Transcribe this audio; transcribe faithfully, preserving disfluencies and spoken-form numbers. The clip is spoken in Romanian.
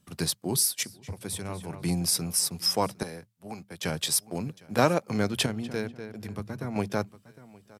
de spus și profesional vorbind sunt, sunt foarte bun pe ceea ce spun, dar îmi aduce aminte, din păcate am uitat